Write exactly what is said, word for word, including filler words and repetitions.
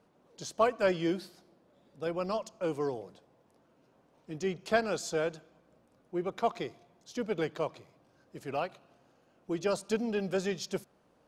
Despite their youth, they were not overawed. Indeed, Kenner said, "We were cocky, stupidly cocky, if you like. We just didn't envisage defeat."